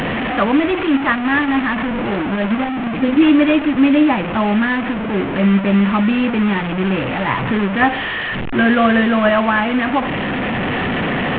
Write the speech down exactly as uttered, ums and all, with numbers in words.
แต่ว่าไม่ได้จริงจังมากนะคะคือปลูกเลยที่ว่าพื้นที่ไม่ได้ไม่ได้ใหญ่โตมากคือปลูกเป็นเป็นฮ็อบบี้เป็นงานอดิเรกแหละคือก็โรยโรยโรยโรยเอาไว้นะพวก